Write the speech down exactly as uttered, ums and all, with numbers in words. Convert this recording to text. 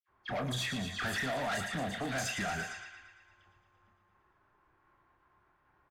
Promotion, préfération, commerciale.